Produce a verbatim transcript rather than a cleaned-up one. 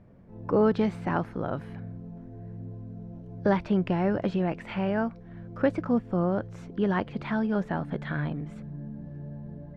Gorgeous self-love. Letting go as you exhale, critical thoughts you like to tell yourself at times.